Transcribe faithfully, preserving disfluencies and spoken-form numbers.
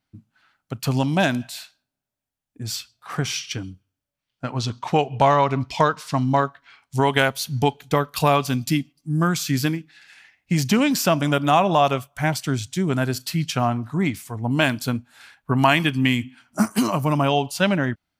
But to lament is Christian. That was a quote borrowed in part from Mark Vroegap's book, Dark Clouds and Deep Mercies. And he, he's doing something that not a lot of pastors do, and that is teach on grief or lament. And reminded me of one of my old seminary